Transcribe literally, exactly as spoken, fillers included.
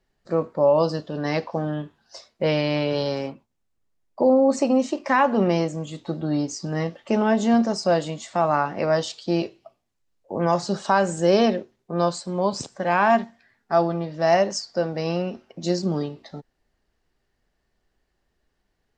propósito, né? Com, é, com o significado mesmo de tudo isso, né? Porque não adianta só a gente falar. Eu acho que o nosso fazer, o nosso mostrar ao universo também diz muito.